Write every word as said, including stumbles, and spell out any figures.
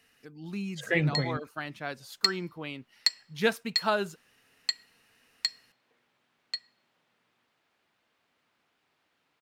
leads Scream in a queen. horror franchise, a Scream Queen, just because